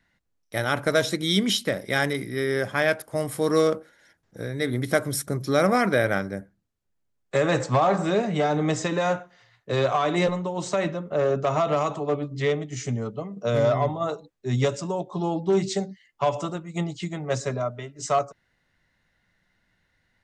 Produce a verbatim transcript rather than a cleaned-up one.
Yani arkadaşlık iyiymiş de yani e, hayat konforu e, ne bileyim bir takım sıkıntıları vardı herhalde. Evet vardı. Yani mesela e, aile yanında olsaydım e, daha rahat olabileceğimi düşünüyordum. E, Hmm. ama e, yatılı okul olduğu için haftada bir gün iki gün mesela belli saat